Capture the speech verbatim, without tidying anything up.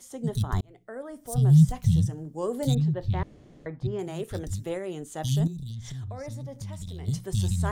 signify an early form of sexism woven into the fabric of our D N A from its very inception? Or is it a testament to the society